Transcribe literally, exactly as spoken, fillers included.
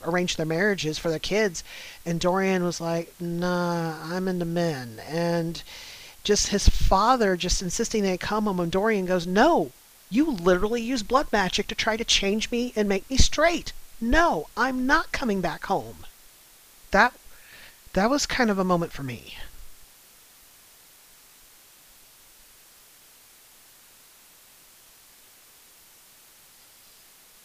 arrange their marriages for their kids. And Dorian was like, nah, I'm into men. And just his father just insisting they come home, and Dorian goes, no, you literally use blood magic to try to change me and make me straight. No, I'm not coming back home. That, that was kind of a moment for me.